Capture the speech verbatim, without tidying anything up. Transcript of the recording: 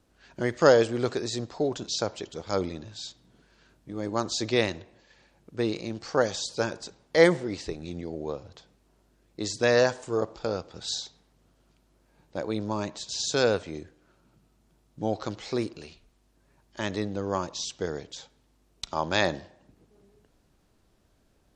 And we pray as we look at this important subject of holiness, we may once again be impressed that everything in your word is there for a purpose, that we might serve you more completely and in the right spirit. Amen.